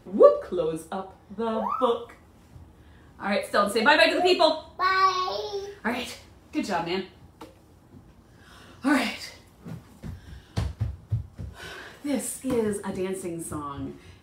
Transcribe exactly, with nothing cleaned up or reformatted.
Whoop, close up the book. All right, Stellan, say bye-bye to the people. Bye. All right, good job, man. All right. This is a dancing song.